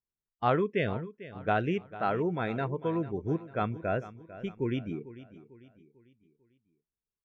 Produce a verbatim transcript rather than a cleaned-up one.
আৰু তেওঁ গালিত তাৰো মাইনাহঁতৰো বহুত কাম কাজ সি কৰি দিয়ে।